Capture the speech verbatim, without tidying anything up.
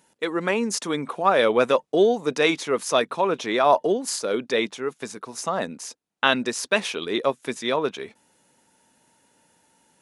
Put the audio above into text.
It remains to inquire whether all the data of psychology are also data of physical science, and especially of physiology.